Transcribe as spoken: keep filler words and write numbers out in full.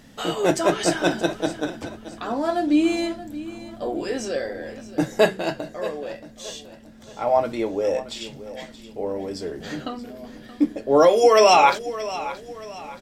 Oh, Tasha! I want to be a wizard or a witch. I want to be a witch or a wizard or a warlock.